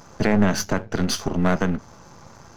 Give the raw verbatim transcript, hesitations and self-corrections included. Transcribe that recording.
tren ha estat transformada en